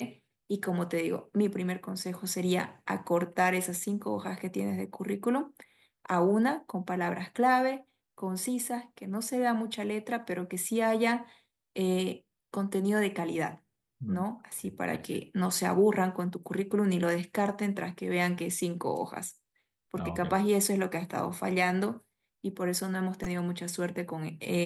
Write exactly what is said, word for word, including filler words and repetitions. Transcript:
Y como te digo, mi primer consejo sería acortar esas cinco hojas que tienes de currículum a una con palabras clave, concisas, que no se vea mucha letra, pero que sí haya eh, contenido de calidad, Mm. ¿no? Así para que no se aburran con tu currículum ni lo descarten tras que vean que es cinco hojas. Ah, Porque ok. capaz y eso es lo que ha estado fallando y por eso no hemos tenido mucha suerte con eh,